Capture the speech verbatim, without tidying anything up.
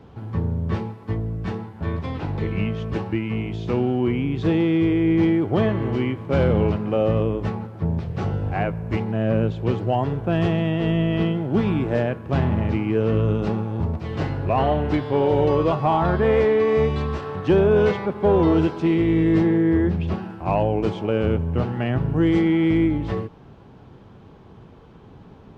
It used to be so easy when we fell in love. Happiness was one thing we had plenty of. Long before the heartache, just before the tears, all that's left are memories